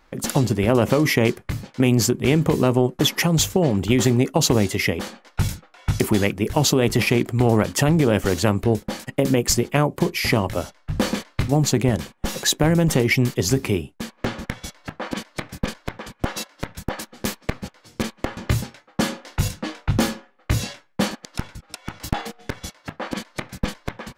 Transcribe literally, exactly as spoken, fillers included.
onto the L F O shape means that the input level is transformed using the oscillator shape. If we make the oscillator shape more rectangular, for example, it makes the output sharper. Once again, experimentation is the key.